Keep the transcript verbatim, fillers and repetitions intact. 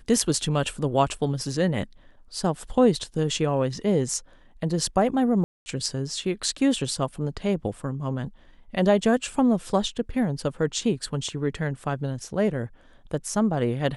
This was too much for the watchful Missus Innet, self-poised though she always is, and despite my remonstrances, she excused herself from the table for a moment, and I judged from the flushed appearance of her cheeks when she returned five minutes later that somebody had